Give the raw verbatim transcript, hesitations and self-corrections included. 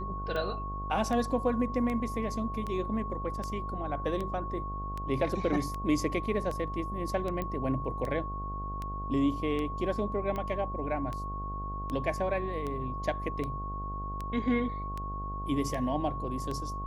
doctorado? Ah, ¿sabes cuál fue mi tema de investigación? Que llegué con mi propuesta así como a la Pedro Infante. Le dije al supervisor, me dice, ¿qué quieres hacer? ¿Tienes algo en mente? Bueno, por correo. Le dije, quiero hacer un programa que haga programas. Lo que hace ahora el, el ChatGPT. Uh-huh. Y decía, no, Marco, dice, eso es